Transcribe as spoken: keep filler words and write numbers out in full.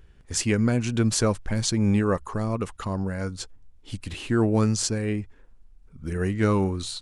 As he imagined himself passing near a crowd of comrades, he could hear one say, "There he goes."